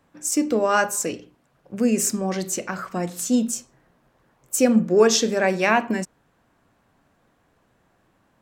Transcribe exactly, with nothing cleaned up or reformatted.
ситуаций вы сможете охватить, тем больше вероятность